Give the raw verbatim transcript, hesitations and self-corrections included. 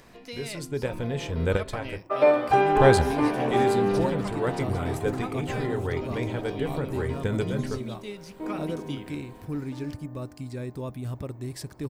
This is the definition that attack present. It is important to recognize that the atria rate may have a different rate than the ventricle. अगर उनके full result की बात की जाए तो आप यहाँ पर देख सकते